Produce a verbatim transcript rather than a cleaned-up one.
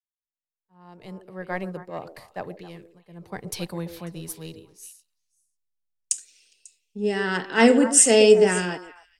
um, in regarding the book that would be a, like an important takeaway for these ladies? Yeah, I would say that